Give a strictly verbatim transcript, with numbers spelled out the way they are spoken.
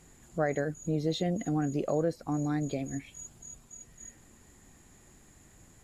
writer, musician, and one of the oldest online gamers.